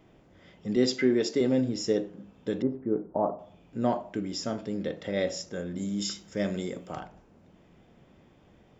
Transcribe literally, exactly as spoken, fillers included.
In this previous statement, he said the dispute ought not to be something that tears the Lee family apart.